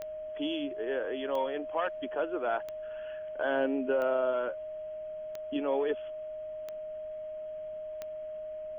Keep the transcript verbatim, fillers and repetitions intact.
P, uh, you know, in part because of that. And, uh, you know, if